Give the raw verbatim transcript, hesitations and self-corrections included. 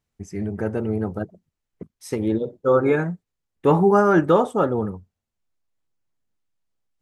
Y si nunca termino, para seguir la historia. ¿Tú has jugado el dos o el uno?